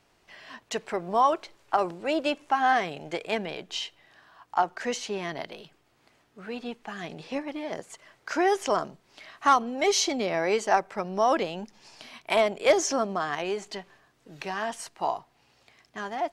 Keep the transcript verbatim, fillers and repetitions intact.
to promote a redefined image of Christianity. Redefined. Here it is. Chrislam. How missionaries are promoting an Islamized gospel. Now that's